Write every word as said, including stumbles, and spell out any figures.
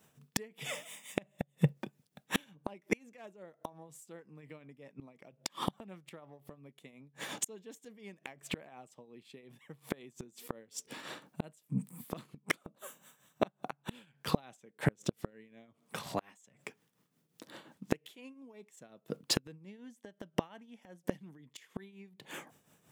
dickhead. Like, these guys are almost certainly going to get in, like, a ton of trouble from the king. So just to be an extra asshole, he shaved their faces first. That's fun. Classic Christopher, you know? Classic. The king wakes up to the news that the body has been retrieved